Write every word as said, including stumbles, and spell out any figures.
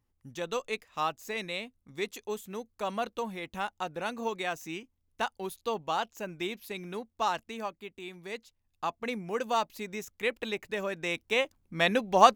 ਜਦੋਂ ਇੱਕ ਹਾਦਸੇ ਨੇ ਵਿੱਚ ਉਸ ਨੂੰ ਕਮਰ ਤੋਂ ਹੇਠਾਂ ਅਧਰੰਗ ਹੋ ਗਿਆ ਸੀ ਤਾਂ ਉਸ ਤੋਂ ਬਾਅਦ ਸੰਦੀਪ ਸਿੰਘ ਨੂੰ ਭਾਰਤੀ ਹਾਕੀ ਟੀਮ ਵਿੱਚ ਆਪਣੀ ਮੁੜ ਵਾਪਸੀ ਦੀ ਸਕ੍ਰਿਪਟ ਲਿਖਦੇ ਹੋਏ ਦੇਖ ਕੇ ਮੈਨੂੰ ਬਹੁਤ